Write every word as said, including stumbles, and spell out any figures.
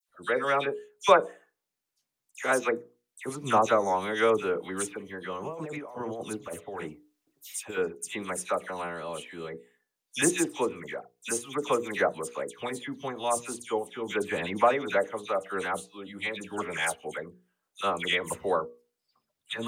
our brain around it. But guys, like, it was not that long ago that we were sitting here going, well, maybe Auburn won't lose by forty to teams like South Carolina or L S U. Like, this is closing the gap. This is what closing the gap looks like. twenty-two point losses don't feel good to anybody, but that comes after an absolute, you handed Georgia an ass whooping um, the game before.